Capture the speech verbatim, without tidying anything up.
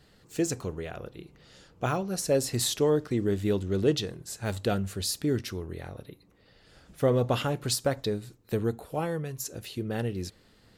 physical reality. Baha'u'llah says historically revealed religions have done for spiritual reality. From a Baha'i perspective, the requirements of humanity's